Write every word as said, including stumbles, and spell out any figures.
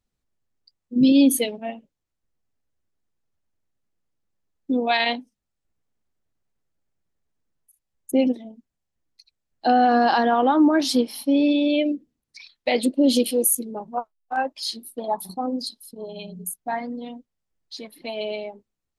Oui, c'est vrai. Ouais, c'est vrai. Euh, alors là, moi, j'ai fait... Bah, du coup, j'ai fait aussi le Maroc, j'ai fait la France, j'ai fait l'Espagne, j'ai fait